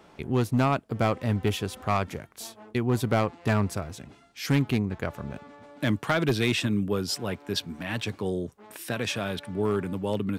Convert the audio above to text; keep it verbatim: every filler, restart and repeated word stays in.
It was not about ambitious projects. It was about downsizing, shrinking the government. And privatization was like this magical, fetishized word in the Weld administration.